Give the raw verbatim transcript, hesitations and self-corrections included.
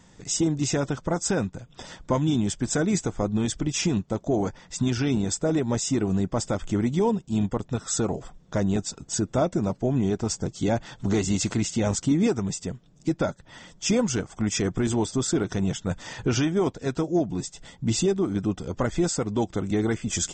семь десятых процента. По мнению специалистов, одной из причин такого снижения стали массированные поставки в регион импортных сыров. Конец цитаты, напомню, это статья в газете «Крестьянские ведомости». Итак, чем же, включая производство сыра, конечно, живет эта область? Беседу ведут профессор, доктор географических